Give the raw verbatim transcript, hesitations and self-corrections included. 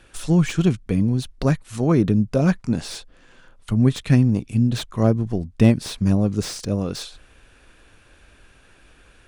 The floor should have been was black void and darkness, from which came the indescribable damp smell of the cellars.